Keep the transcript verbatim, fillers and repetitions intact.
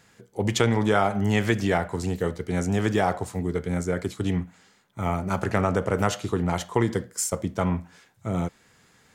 Obyčajní ľudia nevedia, ako vznikajú tie peniaze, nevedia, ako fungujú tie peniaze. Ja keď chodím napríklad na prednášky, chodím na školy, tak sa pýtam